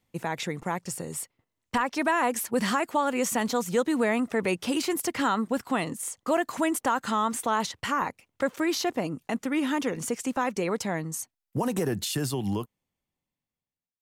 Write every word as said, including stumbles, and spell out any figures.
manufacturing practices. Pack your bags with high-quality essentials you'll be wearing for vacations to come with Quince. Go to quince.com slash pack for free shipping and three sixty-five day returns. Want to get a chiseled look